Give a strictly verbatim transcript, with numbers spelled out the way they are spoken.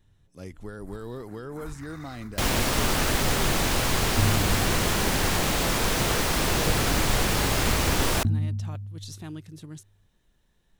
Like, where, where, where, where was your mind at? And I had taught, which is family consumers.